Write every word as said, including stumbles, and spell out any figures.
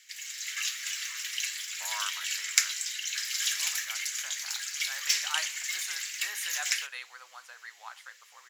Far my favorite. Oh my god, it's fantastic. I mean, I this is this and episode eight were the ones I rewatched right before we